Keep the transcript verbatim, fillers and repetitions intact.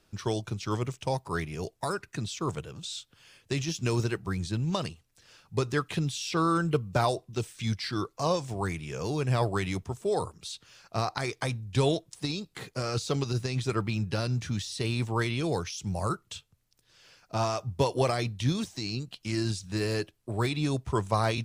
control conservative talk radio aren't conservatives. They just know that it brings in money. But they're concerned about the future of radio and how radio performs. Uh, I, I don't think uh, some of the things that are being done to save radio are smart. Uh, but what I do think is that radio provides